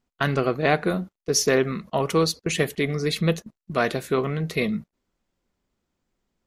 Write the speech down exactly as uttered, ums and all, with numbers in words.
Andere Werke desselben Autors beschäftigen sich mit weiterführenden Themen.